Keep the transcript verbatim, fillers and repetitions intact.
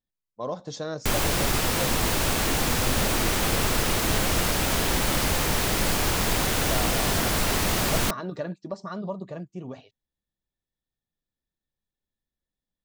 ما روحتش انا الساحل قبل كده. بسمع عنه كلام كتير، بسمع عنه برضو كلام كتير وحش.